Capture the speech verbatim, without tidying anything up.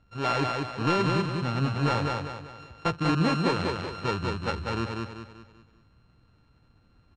Life really stands long, but the initial